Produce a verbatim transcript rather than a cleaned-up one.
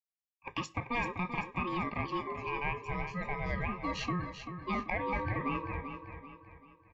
Aquesta pista tenia el registre de la zona de la banda i el canvi de planeta.